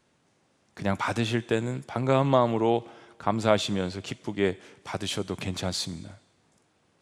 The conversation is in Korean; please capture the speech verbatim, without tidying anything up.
그냥 받으실 때는 반가운 마음으로 감사하시면서 기쁘게 받으셔도 괜찮습니다.